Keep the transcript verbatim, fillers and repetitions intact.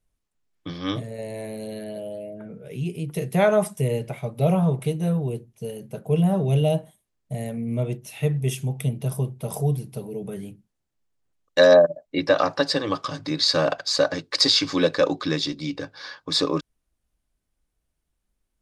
مهم. آه، ي- ت- تعرف ت- تحضرها وكده وتاكلها، ولا آه، ما بتحبش ممكن تاخد تخوض التجربة دي؟ آه، إذا أعطتني مقادير س- سأكتشف لك أكلة جديدة، وسأرسل